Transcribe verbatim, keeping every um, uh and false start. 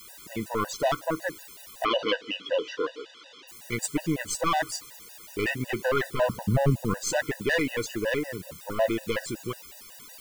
Aim for a stock market? And speaking of stocks, they didn't get very far from home for a second day yesterday, and the Friday indexes went